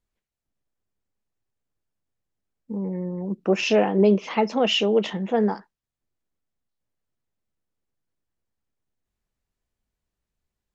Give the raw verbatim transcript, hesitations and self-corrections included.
嗯，不是，你猜错食物成分了。